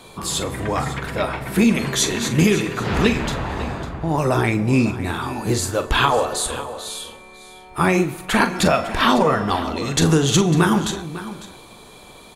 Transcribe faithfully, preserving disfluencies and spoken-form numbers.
Months of work. The Phoenix is nearly complete. All I need now is the power source. I've tracked a power anomaly to the Zoo Mountain.